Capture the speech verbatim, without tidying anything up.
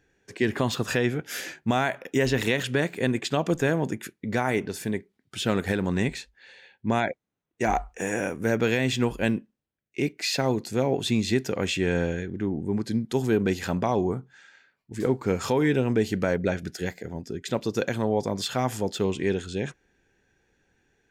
een keer de kans gaat geven. Maar jij zegt rechtsback en ik snap het, hè, want ik, Guy, dat vind ik persoonlijk helemaal niks. Maar ja, uh, we hebben Range nog en ik zou het wel zien zitten als je... Ik bedoel, we moeten nu toch weer een beetje gaan bouwen. Of je ook uh, Gooien er een beetje bij blijft betrekken. Want ik snap dat er echt nog wat aan te schaven valt, zoals eerder gezegd.